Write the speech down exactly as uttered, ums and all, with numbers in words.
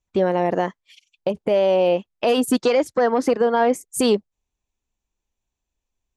Lástima, la verdad. Este, hey, si quieres podemos ir de una vez. Sí,